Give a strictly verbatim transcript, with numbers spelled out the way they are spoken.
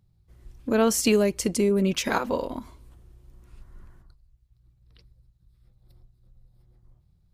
What else do you like to do when you travel?